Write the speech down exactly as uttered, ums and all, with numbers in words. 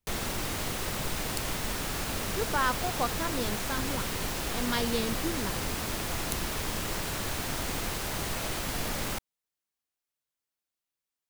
Du baako kɔka mmiɛnsa ho a ɛma yɛn du na.